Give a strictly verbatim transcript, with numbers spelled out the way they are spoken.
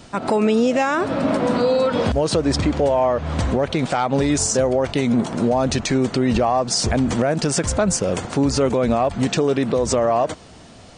La comida. Most of these people are working families. They're working one to two, three jobs, and rent is expensive. Foods are going up. Utility bills are up.